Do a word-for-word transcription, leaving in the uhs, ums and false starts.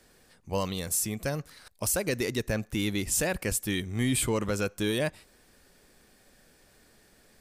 valamilyen szinten. A Szegedi Egyetem té vé szerkesztő műsorvezetője,